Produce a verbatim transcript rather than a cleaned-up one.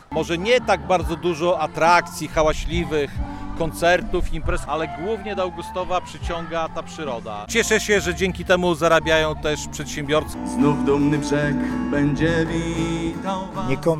Może nie tak bardzo dużo atrakcji hałaśliwych, koncertów, imprez, ale głównie do Augustowa przyciąga ta przyroda. Cieszę się, że dzięki temu zarabiają też przedsiębiorcy. Znów dumny brzeg będzie witał was.